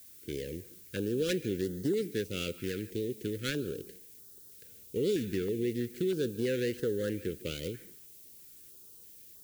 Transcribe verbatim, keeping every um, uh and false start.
p m, and we want to reduce this R P M to two hundred. What we'll do, we will choose a gear ratio one to five,